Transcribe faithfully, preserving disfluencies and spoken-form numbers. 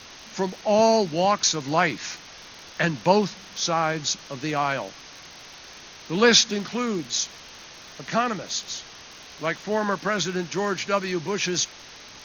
from all walks of life and both sides of the aisle. The list includes economists like former President George W. Bush's